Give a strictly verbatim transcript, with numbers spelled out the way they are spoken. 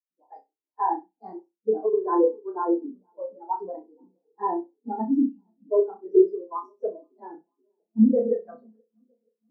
right? Um, and, you know, we're not, we're not even working on watching what I'm doing. Um, now, I'm using both conversations with lots of someone. Um, and he doesn't know.